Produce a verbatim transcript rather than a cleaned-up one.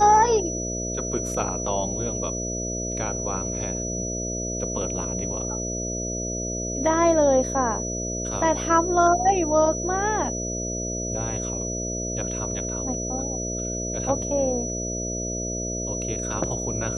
ยจะปรึกษาตองเรื่องแบบการวางแผนจะเปิดร้านดีกว่าได้เลยค่ะแต่ทำเลยเวิร์กมากได้ครับอยากทำอยากทำอยากทำโอเคโอเคครับขอบคุณนะ